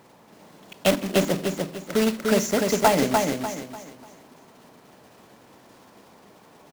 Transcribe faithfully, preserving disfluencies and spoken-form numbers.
and is a, is a precursor to violence.